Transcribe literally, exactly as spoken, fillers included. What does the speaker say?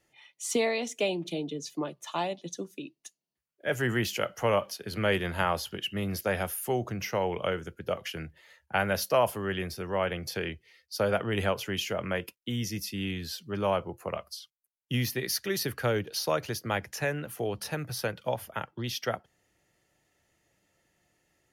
Serious game changers for my tired little feet. Every Restrat product is made in-house, which means they have full control over the production, and their staff are really into the riding too. So that really helps Restrat make easy-to-use, reliable products. Use the exclusive code cyclist mag ten for ten percent off at Restrat.